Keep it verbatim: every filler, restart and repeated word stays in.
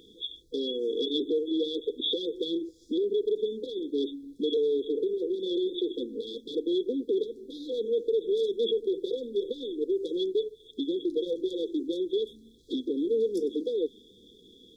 eh, en estos días ya están los representantes de los estudios bonaerenses en la parte de cultura para nuestra ciudad, aquellos que estarán viajando justamente y que han superado todas las instancias y con muy buenos resultados.